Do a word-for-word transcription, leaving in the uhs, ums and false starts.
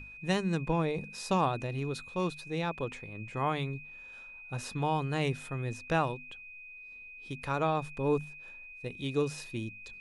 Then the boy saw that he was close to the apple tree, and drawing a small knife from his belt, he cut off both the eagle's feet.